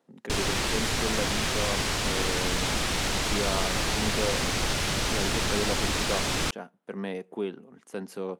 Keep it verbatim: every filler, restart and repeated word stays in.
credo che il senso della vita eh, sia comunque la ricerca della felicità, cioè per me è quello, nel senso